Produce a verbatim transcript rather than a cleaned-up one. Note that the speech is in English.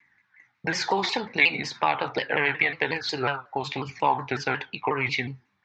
This coastal plain is part of the Arabian Peninsula Coastal Fog Desert ecoregion.